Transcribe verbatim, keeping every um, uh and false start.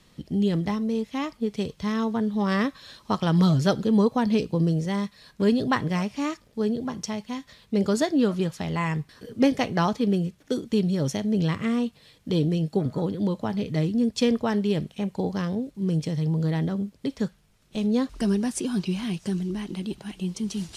niềm đam mê khác như thể thao, văn hóa, hoặc là mở rộng cái mối quan hệ của mình ra với những bạn gái khác, với những bạn trai khác. Mình có rất nhiều việc phải làm. Bên cạnh đó thì mình tự tìm hiểu xem mình là ai để mình củng cố những mối quan hệ đấy. Nhưng trên quan điểm em cố gắng mình trở thành một người đàn ông đích thực em nhé. Cảm ơn bác sĩ Hoàng Thúy Hải, cảm ơn bạn đã điện thoại đến chương trình.